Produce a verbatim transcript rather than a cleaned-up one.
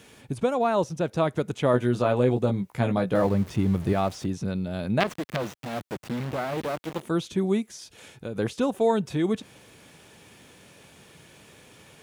It's been a while since I've talked about the Chargers. I labeled them kind of my darling team of the offseason, uh, and that's because half the team died after the first two weeks. Uh, they're still four and two, which